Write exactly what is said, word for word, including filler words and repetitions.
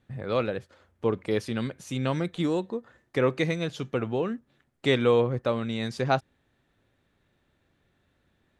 de dólares. Porque si no me, si no me equivoco, creo que es en el Super Bowl que los estadounidenses